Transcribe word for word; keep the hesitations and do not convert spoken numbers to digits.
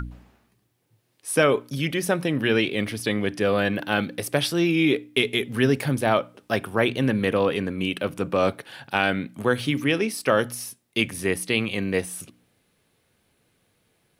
So you do something really interesting with Dylan, um, especially it, it really comes out like right in the middle, in the meat of the book, um, where he really starts existing in this